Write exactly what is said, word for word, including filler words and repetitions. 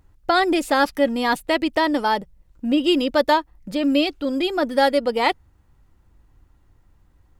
भांडे साफ करने आस्तै बी धन्नवाद। मिगी निं पता जे में तुं'दी मददा दे बगैर